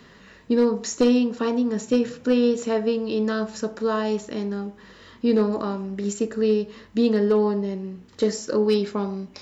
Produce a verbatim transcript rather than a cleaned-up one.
you know, staying, finding a safe place, having enough supplies, and um, you know, um, basically being alone and just away from